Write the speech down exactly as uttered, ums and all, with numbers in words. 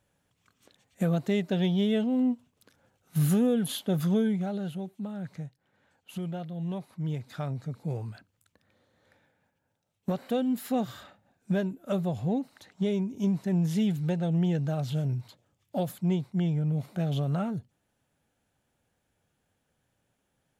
En wat deed de regering? Veel te vroeg alles opmaken, zodat er nog meer kranken komen. Wat dunfer, wenn überhaupt geen intensief beter meer daar zijn, of niet meer genoeg personeel.